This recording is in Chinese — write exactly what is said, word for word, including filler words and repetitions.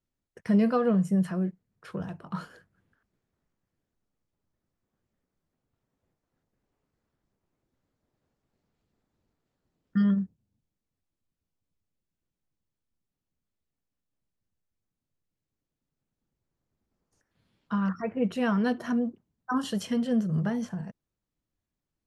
肯定高这种金子才会出来吧？嗯啊，还可以这样，那他们当时签证怎么办下来的？